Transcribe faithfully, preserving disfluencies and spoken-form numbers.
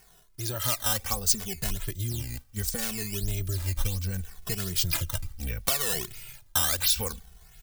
These are how our policies will benefit you, your family, your neighbors, your children, generations to come. Yeah. By the way, I just want to